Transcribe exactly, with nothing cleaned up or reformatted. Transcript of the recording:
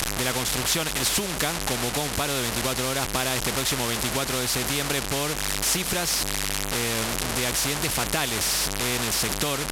de la construcción, el Zunca, convocó un paro de veinticuatro horas para este próximo veinticuatro de septiembre por cifras eh, de accidentes fatales en el sector.